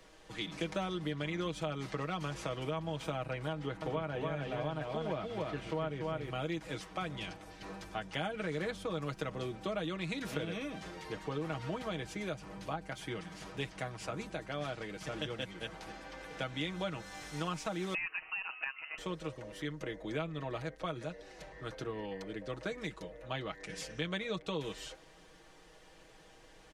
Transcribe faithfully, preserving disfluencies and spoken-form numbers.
¿Qué tal? Bienvenidos al programa. Saludamos a Reinaldo Escobar allá en La Habana, Cuba, Michel Suárez, Suárez, Madrid, España. Acá el regreso de nuestra productora Johnny Hilfer, mm. después de unas muy merecidas vacaciones. Descansadita acaba de regresar Johnny Hilfer. También, bueno, no ha salido nosotros, como siempre, cuidándonos las espaldas, nuestro director técnico, May Vázquez. Bienvenidos todos.